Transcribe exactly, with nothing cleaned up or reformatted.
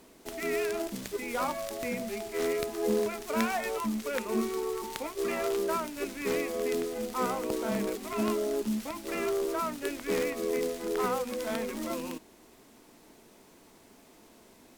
Y alltid mycket för fred och förlust. Hon blev den visit, allt är bra. Hon blev den visit, allt är bra.